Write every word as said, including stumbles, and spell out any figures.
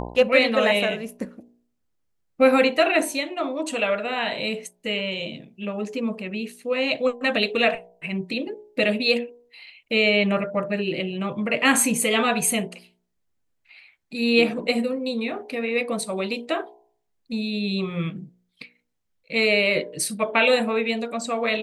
¿Qué Bueno, películas has eh, visto? pues ahorita recién no mucho, la verdad. Este, lo último que vi fue una película argentina, pero es vieja. Eh, no recuerdo el, el nombre. Ah, sí, se llama Vicente. Y es, es de un niño que vive con su abuelita y mm, eh, su papá lo dejó viviendo con su abuela.